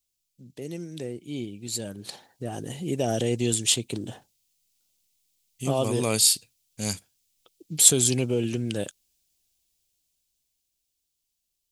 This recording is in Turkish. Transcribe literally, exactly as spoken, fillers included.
Benim de iyi, güzel. Yani idare ediyoruz bir şekilde. İyi Abi vallahi. s- Heh, sözünü böldüm de